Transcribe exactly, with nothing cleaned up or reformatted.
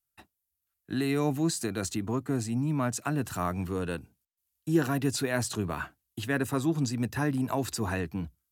Leo wusste, dass die Brücke sie niemals alle tragen würde. »Ihr reitet zuerst rüber. Ich werde versuchen, sie mit Taldin aufzuhalten.